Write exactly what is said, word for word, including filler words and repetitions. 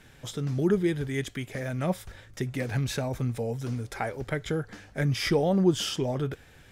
Austin motivated H B K enough to get himself involved in the title picture, and Shawn was slotted